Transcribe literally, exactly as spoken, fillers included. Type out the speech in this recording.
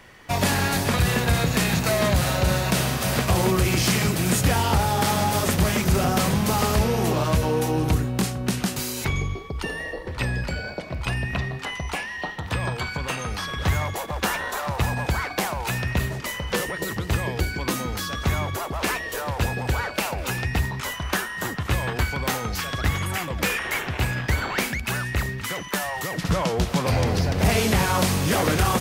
Only shooting stars break the mold. Go for the moon. Go for the moon. Go for the moon. Hey now, you're an